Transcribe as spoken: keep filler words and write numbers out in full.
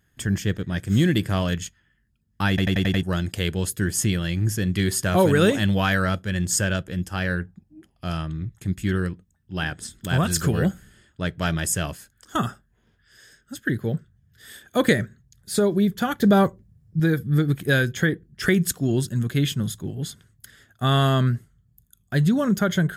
internship at my community college, I, I run cables through ceilings and do stuff. Oh, and, really? And wire up and, and set up entire um, computer labs. labs oh, that's cool. Word, like by myself. Huh. That's pretty cool. Okay. So we've talked about the uh, tra- trade schools and vocational schools. Um, I do want to touch on